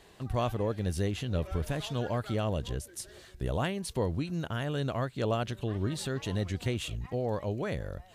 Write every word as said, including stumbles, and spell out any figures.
Nonprofit organization of professional archaeologists, the Alliance for Weeden Island Archaeological Research and Education, or AWARE,